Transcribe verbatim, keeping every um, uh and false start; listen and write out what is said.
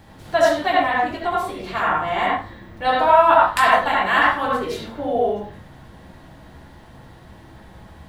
แต่ชุดแต่งงานพี่ก็ต้องสีขาวแม้แล้วก็อาจจะแต่งหน้าโทนสีชมพู